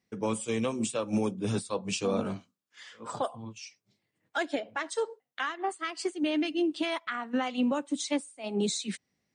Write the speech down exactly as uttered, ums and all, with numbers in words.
لباس و اینا بیشتر مد حساب میشه برام. خب اوکی بچه قبل از هر چیزی بهم بگین که اولین بار تو چه سنی شیفت